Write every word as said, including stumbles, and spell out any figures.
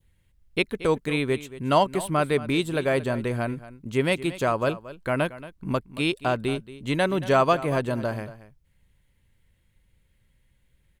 ਇੱਕ ਟੋਕਰੀ ਵਿੱਚ ਨੌਂ ਕਿਸਮਾਂ ਦੇ ਬੀਜ ਲਗਾਏ ਜਾਂਦੇ ਹਨ, ਜਿਵੇਂ ਕਿ ਚਾਵਲ, ਕਣਕ, ਮੱਕੀ ਆਦਿ ਜਿਨ੍ਹਾਂ ਨੂੰ ਜਾਵਾ ਕਿਹਾ ਜਾਂਦਾ ਹੈ।